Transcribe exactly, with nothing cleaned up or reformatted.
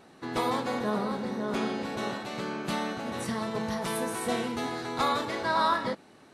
On and on and on, time will pass the same. On and on and